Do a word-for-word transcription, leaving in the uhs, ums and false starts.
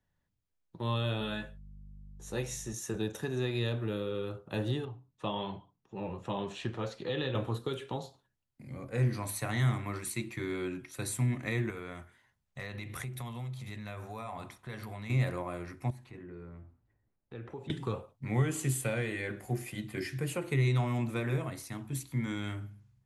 Ouais, ouais. C'est vrai que c'est- ça doit être très désagréable euh, à vivre. Enfin, pour- enfin, je sais pas ce qu'elle, elle en pense quoi, tu penses? Euh, Elle, j'en sais rien. Moi, je sais que de toute façon, elle, euh, elle a des prétendants qui viennent la voir euh, toute la journée. Alors, euh, je pense qu'elle, euh, Elle profite, quoi. ouais, c'est ça, et elle profite. Je suis pas sûr qu'elle ait énormément de valeur, et c'est un peu ce qui me,